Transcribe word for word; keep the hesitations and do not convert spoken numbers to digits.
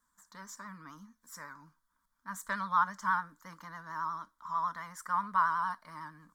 disowned me. So I spent a lot of time thinking about holidays gone by and